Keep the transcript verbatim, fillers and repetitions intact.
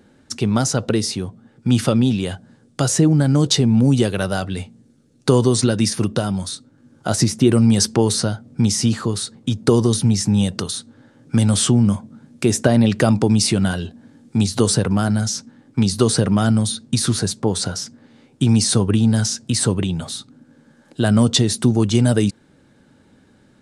que más aprecio, mi familia, pasé una noche muy agradable. Todos la disfrutamos. Asistieron mi esposa, mis hijos y todos mis nietos, menos uno, que está en el campo misional, mis dos hermanas, mis dos hermanos y sus esposas, y mis sobrinas y sobrinos. La noche estuvo llena de